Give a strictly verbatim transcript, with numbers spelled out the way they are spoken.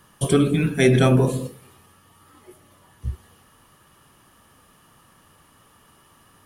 Hostel in Hyderabad.